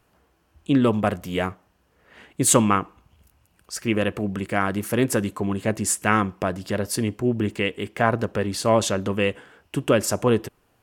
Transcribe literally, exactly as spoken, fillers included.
in Lombardia. Insomma, scrive Repubblica, a differenza di comunicati stampa, dichiarazioni pubbliche e card per i social dove tutto ha il sapore